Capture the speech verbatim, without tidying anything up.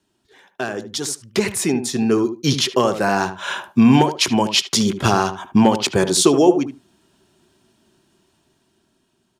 Uh, just getting to know each other much, much deeper, much better. So what we